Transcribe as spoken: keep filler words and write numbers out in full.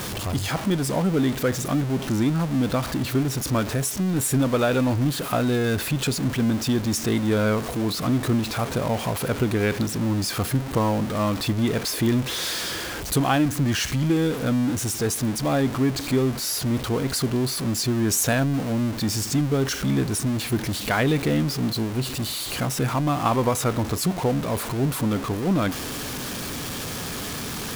dran. Ich habe mir das auch überlegt, weil ich das Angebot gesehen habe und mir dachte, ich will das jetzt mal testen. Es sind aber leider noch nicht alle Features implementiert, die Stadia groß angekündigt hatte. Auch auf Apple-Geräten ist immer noch nicht verfügbar und äh, T V-Apps fehlen. Zum einen sind die Spiele, ähm, es ist Destiny zwei, Grid, Guilds, Metro Exodus und Serious Sam und diese SteamWorld-Spiele, das sind nicht wirklich geile Games und so richtig krasse Hammer, aber was halt noch dazu kommt, aufgrund von der Corona